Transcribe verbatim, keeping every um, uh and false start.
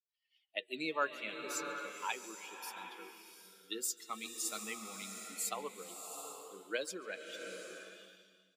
At any of our campuses or iWorship Center, this coming Sunday morning we celebrate the resurrection